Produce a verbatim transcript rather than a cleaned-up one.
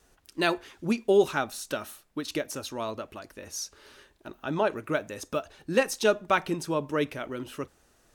Now, we all have stuff which gets us riled up like this. And I might regret this, but let's jump back into our breakout rooms for a